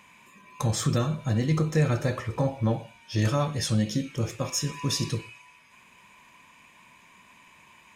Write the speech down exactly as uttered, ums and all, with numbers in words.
Quand soudain un hélicoptère attaque le campement, Gérard et son équipe doivent partir aussitôt.